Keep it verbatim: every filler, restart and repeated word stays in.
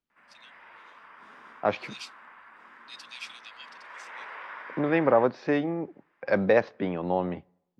Acho que. Dentro da Estrela da Morte, eu não lembrava de ser em. É Bespin o nome.